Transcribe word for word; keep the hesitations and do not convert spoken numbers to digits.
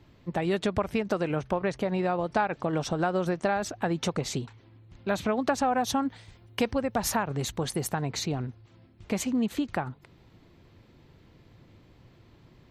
El treinta y ocho por ciento de los pobres que han ido a votar con los soldados detrás ha dicho que sí. Las preguntas ahora son, ¿qué puede pasar después de esta anexión? ¿Qué significa?